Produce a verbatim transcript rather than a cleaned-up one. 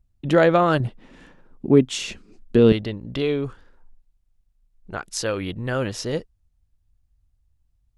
drive on, which Billy didn't do. Not so you'd notice it.